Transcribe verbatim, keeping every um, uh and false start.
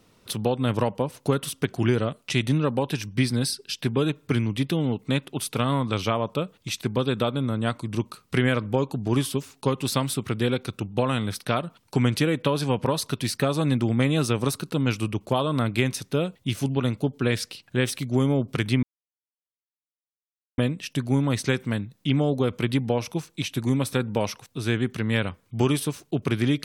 Свободна Европа, в което спекулира, че един работещ бизнес ще бъде принудително отнет от страна на държавата и ще бъде даден на някой друг. Премиерът Бойко Борисов, който сам се определя като болен лесткар, коментира и този въпрос, като изказва недоумения за връзката между доклада на агенцията и футболен клуб Левски. Левски го имал преди мен, ще го има и след мен. Имало го е преди Божков и ще го има след Божков, заяви премиера. Борисов определи